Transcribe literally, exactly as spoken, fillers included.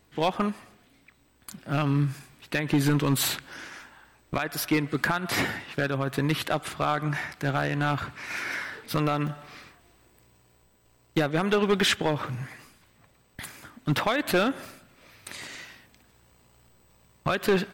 gesprochen. Ähm, ich denke, die sind uns weitestgehend bekannt. Ich werde heute nicht abfragen, der Reihe nach, sondern ja, wir haben darüber gesprochen. Und heute, heute